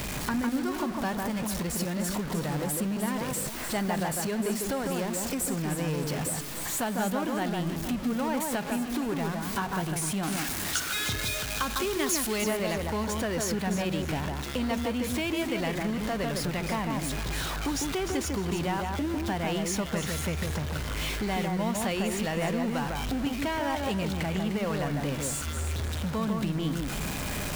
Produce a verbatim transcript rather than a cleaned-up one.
A menudo comparten expresiones culturales similares. La narración de historias es una de ellas. Salvador Dalí tituló esta pintura Aparición. Apenas fuera de la costa de Sudamérica, en la periferia de la ruta de los huracanes, usted descubrirá un paraíso perfecto, la hermosa isla de Aruba, ubicada en el Caribe holandés. Bon Vini.